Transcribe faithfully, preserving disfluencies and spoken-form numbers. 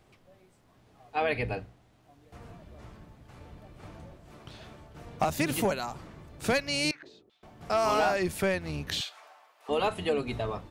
A ver qué tal. Azir fuera. Fénix. Ay, Fénix. Olaf yo lo quitaba.